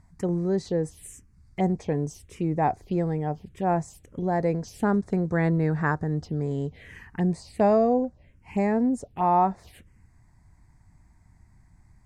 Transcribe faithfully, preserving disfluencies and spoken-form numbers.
delicious entrance to that feeling of just letting something brand new happen to me. I'm so hands off